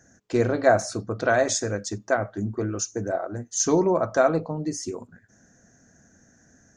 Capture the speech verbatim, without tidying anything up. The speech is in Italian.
che il ragazzo potrà essere accettato in quell'ospedale solo a tale condizione.